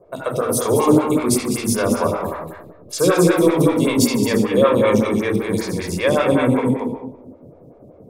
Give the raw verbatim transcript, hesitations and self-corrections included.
аттракционов и посетить зоопарк. Целый долгий день семья гуляла между ветками с обезьянами,